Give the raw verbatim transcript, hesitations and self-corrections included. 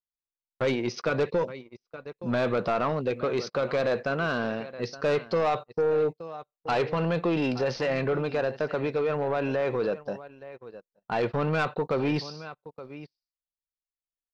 भाई इसका देखो भाई इसका देखो मैं बता रहा हूँ, देखो इसका क्या रहता है ना, इसका एक तो आपको आईफोन में कोई, जैसे एंड्रॉइड में क्या रहता है, कभी कभी मोबाइल लैग हो जाता है। आईफोन में आपको कभी